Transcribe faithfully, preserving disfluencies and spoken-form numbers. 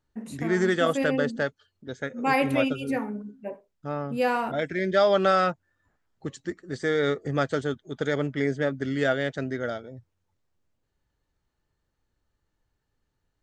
धीरे अच्छा, धीरे तो जाओ, स्टेप फिर बाय स्टेप। जैसे बाय ट्रेन हिमाचल ही से। जाऊंगी मतलब, हाँ, या बाय ट्रेन जाओ, वरना कुछ दि- जैसे हिमाचल से उतरे अपन प्लेन्स में, अब दिल्ली आ गए या चंडीगढ़ आ गए।